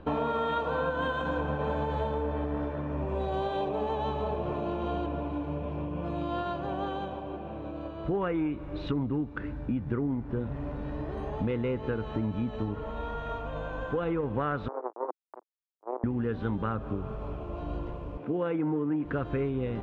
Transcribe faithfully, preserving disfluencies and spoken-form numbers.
Poi sunduk i drunta me letër të ngjitur, po ajo vazë lule zëmbakur, po ai mulli kafeje